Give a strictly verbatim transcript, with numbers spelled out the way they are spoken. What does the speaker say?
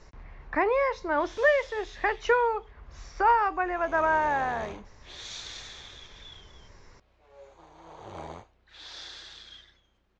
Конечно, услышишь, хочу Соболева давай.